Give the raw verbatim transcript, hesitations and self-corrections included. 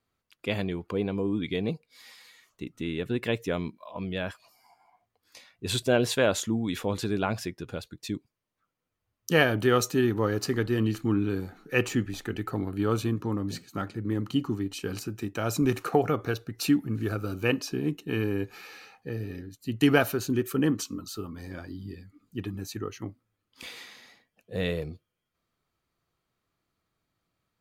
gav han jo på en eller anden måde ud igen, ikke? Det, det, jeg ved ikke rigtigt, om, om jeg... Jeg synes, det er lidt svært at sluge i forhold til det langsigtede perspektiv. Ja, det er også det, hvor jeg tænker, det er en lille smule atypisk, og det kommer vi også ind på, når vi skal snakke lidt mere om Gigovic. Altså, det, der er sådan lidt kortere perspektiv, end vi har været vant til, ikke? Øh, øh, det, det er i hvert fald sådan lidt fornemmelsen, man sidder med her i, øh, i den her situation. Øh,